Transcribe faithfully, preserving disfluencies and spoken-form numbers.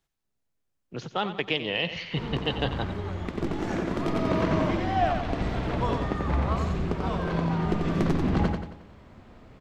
No está tan pequeña, ¿eh?